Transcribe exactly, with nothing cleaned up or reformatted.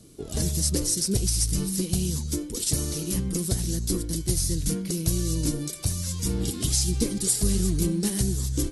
Cuántas veces me hiciste el feo, pues yo quería probar la torta antes del recreo, y mis intentos fueron en vano.